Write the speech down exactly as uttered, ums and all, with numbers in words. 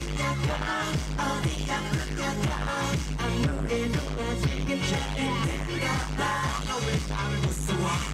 어디야 어디야 I'm moving over, taking check and